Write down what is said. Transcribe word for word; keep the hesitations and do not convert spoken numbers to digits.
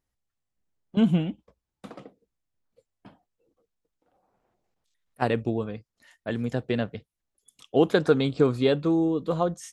Uhum. Cara, é boa, velho. Vale muito a pena ver. Outra também que eu vi é do, do Round,